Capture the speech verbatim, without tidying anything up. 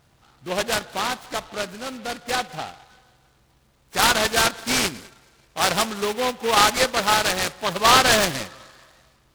दो हज़ार पाँच का प्रजनन दर क्या था? चार हज़ार तीन, और हम लोगों को आगे बढ़ा रहे हैं, पढ़वा रहे हैं।